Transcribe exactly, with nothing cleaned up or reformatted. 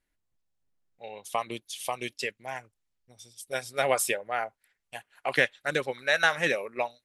โอ้ฟังดูฟังดูเจ็บมากน่าน่าน่าหวาดเสียวมากนะโอเคงั้นเดี๋ยวผมแนะนำให้เดี๋ยวลอง